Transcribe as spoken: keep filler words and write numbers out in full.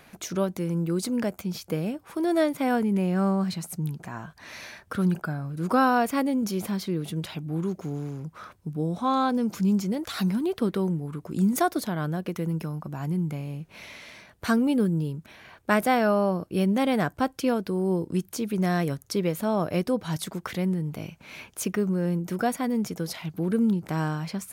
줄어든 요즘 같은 시대에 훈훈한 사연이네요 하셨습니다. 그러니까요. 누가 사는지 사실 요즘 잘 모르고 뭐 하는 분인지는 당연히 더더욱 모르고 인사도 잘 안 하게 되는 경우가 많은데 박민호님, 맞아요. 옛날엔 아파트여도 윗집이나 옆집에서 애도 봐주고 그랬는데 지금은 누가 사는지도 잘 모릅니다 하셨어요.